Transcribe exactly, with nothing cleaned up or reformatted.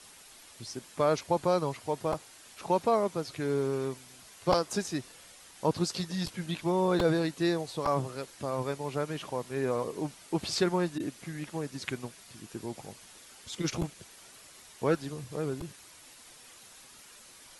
Je sais pas, je crois pas, non, je crois pas. Je crois pas, hein, parce que. Enfin, tu sais, c'est. Entre ce qu'ils disent publiquement et la vérité, on saura vra- pas vraiment jamais, je crois. Mais euh, o- officiellement et di- publiquement, ils disent que non, qu'ils étaient pas au courant. Ce que je trouve. Ouais, dis-moi, ouais, vas-y.